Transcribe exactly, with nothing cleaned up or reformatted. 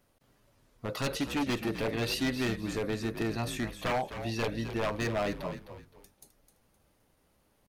Votre attitude était agressive et vous avez été insultant vis-à-vis d'Hervé Mariton.